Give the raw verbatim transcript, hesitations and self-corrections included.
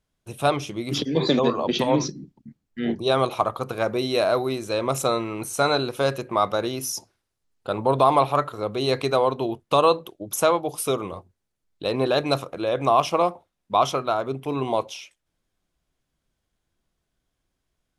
تفهمش بيجي في مش بطولة الموسم دوري ده، مش الأبطال الموسم. مم. وبيعمل حركات غبية قوي، زي مثلا السنة اللي فاتت مع باريس كان برضو عمل حركة غبية كده برضو واتطرد وبسببه خسرنا، لأن لعبنا ف... لعبنا عشرة بعشر لاعبين طول الماتش.